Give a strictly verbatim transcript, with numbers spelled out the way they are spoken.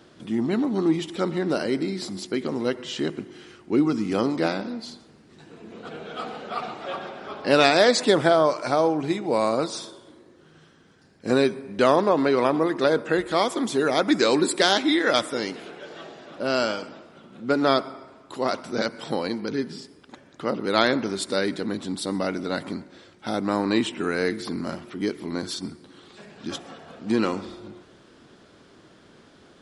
Do you remember when we used to come here in the eighties and speak on the lectureship and we were the young guys? And I asked him how, how old he was. And it dawned on me, well, I'm really glad Perry Cotham's here. I'd be the oldest guy here, I think. Uh, but not quite to that point, but it's quite a bit. I am to the stage. I mentioned somebody that I can hide my own Easter eggs in my forgetfulness and just, you know,